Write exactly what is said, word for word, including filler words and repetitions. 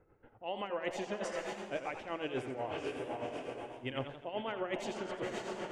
All my righteousness, I, I count it as loss. You know, all my righteousness